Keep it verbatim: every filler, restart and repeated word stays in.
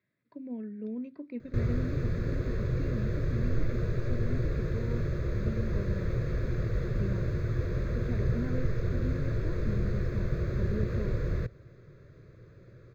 Como lo único que pero realmente lo que tiene que existir en esa familia es solamente que todos viven con amor, digamos. Entonces, claro, una vez perdido eso, no, ya está, perdió todo.